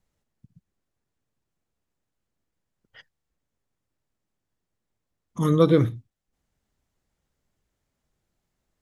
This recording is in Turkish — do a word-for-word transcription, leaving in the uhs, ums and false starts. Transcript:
Anladım.